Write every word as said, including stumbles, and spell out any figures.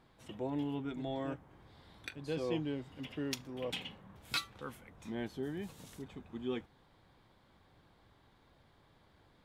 the bone a little bit more. It does so, seem to have improved the look. Perfect. May I serve you? Which would you like?